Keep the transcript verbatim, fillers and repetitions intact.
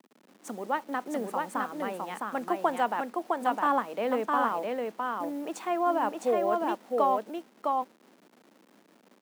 สมมติว่านับหนึ่งสองสามอะไรอย่างเงี้ยมันก็ควรจะแบบมันก็ควรจะแบบน้ำตาไหลได้เลยเปล่าได้เลยเปล่าไม่ใช่ว่าแบบไม่ใช่ว่าแบบกอกนี่กอก